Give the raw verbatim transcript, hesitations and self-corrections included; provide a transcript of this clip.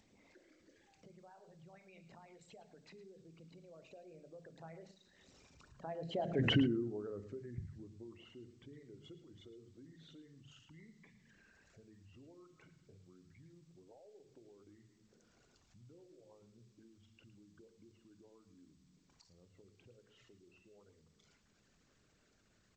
Take your Bibles and join me in Titus chapter two as we continue our study in the book of Titus. Titus chapter two, we're going to finish with verse fifteen. It simply says, "These things speak and exhort and rebuke with all authority. No one is to disregard you." And that's our text for this morning.